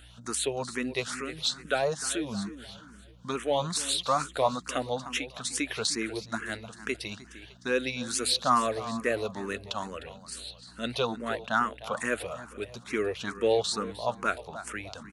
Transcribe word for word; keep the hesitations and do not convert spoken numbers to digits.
The sword of indifference dieth soon, but once struck on the tunnelled cheek of secrecy with the hand of pity, there leaves a scar of indelible intolerance, until wiped out for ever with the curative balsam of baffled freedom.